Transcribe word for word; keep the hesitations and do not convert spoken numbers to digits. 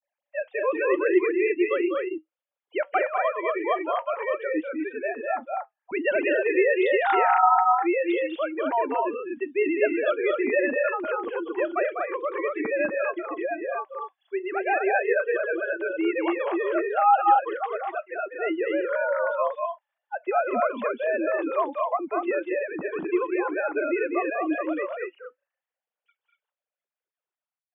Quindi magari attivare il cervello quanto